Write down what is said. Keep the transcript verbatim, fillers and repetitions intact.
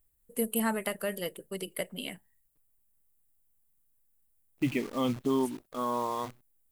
क्योंकि हाँ बेटा कर लेती हूँ, कोई दिक्कत नहीं है। ठीक है। अ, तो